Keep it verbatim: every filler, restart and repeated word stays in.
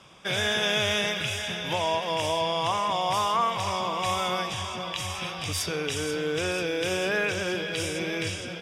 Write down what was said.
Vay Hüseyin